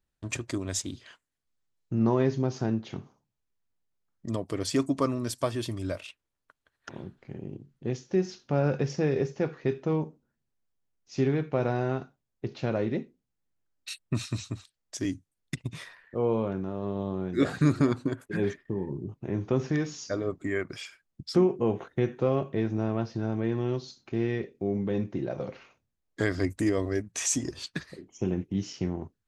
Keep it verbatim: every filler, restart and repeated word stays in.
Ancho que una silla. No es más ancho. No, pero sí ocupan un espacio similar. Ok. Este, es pa- ese, este objeto sirve para echar aire. Sí. Oh, no, ya. Es tu. Ya Entonces, lo tienes. tu objeto es nada más y nada menos que un ventilador. Efectivamente, sí es. Excelentísimo.